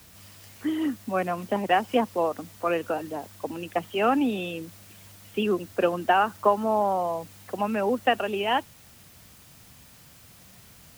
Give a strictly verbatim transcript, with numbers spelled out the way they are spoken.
Bueno, muchas gracias por, por el, la comunicación y sí, preguntabas cómo, cómo me gusta en realidad.